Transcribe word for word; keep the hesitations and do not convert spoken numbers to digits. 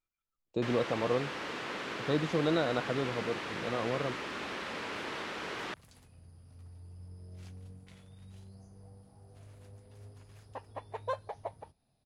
ابتدي دلوقتي امرن. فهي دي شغلانه انا حاببها برضه، ان انا امرن.